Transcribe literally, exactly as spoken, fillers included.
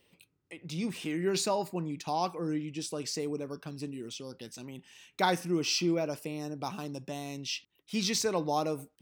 do you hear yourself when you talk, or you just like say whatever comes into your circuits? I mean, guy threw a shoe at a fan behind the bench. He's just said a lot of